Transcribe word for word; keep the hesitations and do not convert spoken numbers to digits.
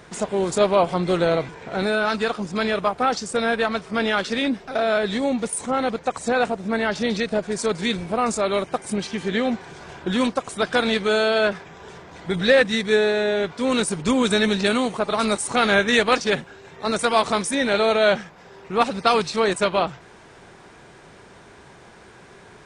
سافا والحمد لله يا رب. انا عندي رقم ثمانية أربعطاش، السنه هذه عملت ثمانية وعشرين. آه اليوم بالسخانه بالطقس هذا، خاطر ثمانية وعشرين جيتها في سودفيل في فرنسا، الطقس مش كيف اليوم. اليوم طقس ذكرني ب ببلادي بتونس بدوز، انا من الجنوب، خاطر عندنا السخانه هذه برشا، عندنا سبعة وخمسين، الور الواحد متعود شويه سافا.